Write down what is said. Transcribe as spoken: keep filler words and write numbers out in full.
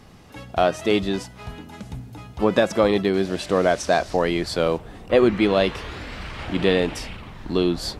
uh, stages, what that's going to do is restore that stat for you, so it would be like you didn't lose.